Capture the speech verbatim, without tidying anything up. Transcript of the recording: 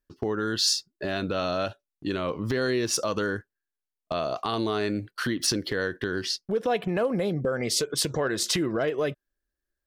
supporters and uh, you know, various other uh, online creeps and characters with like no name Bernie su- supporters too, right? Like